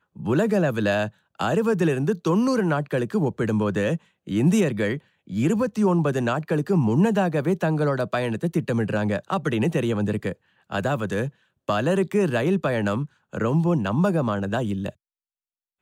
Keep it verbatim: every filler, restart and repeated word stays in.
உலகளவுல அறுபதுல இருந்து தொண்ணூறு நாட்களுக்கு ஒப்பிடும்போது இந்தியர்கள் இருபத்தி ஒன்பது நாட்களுக்கு முன்னதாகவே தங்களோட பயணத்தை திட்டமிடுறாங்க அப்படின்னு தெரிய வந்திருக்கு. அதாவது பலருக்கு ரயில் பயணம் ரொம்ப நம்பகமானதா இல்ல.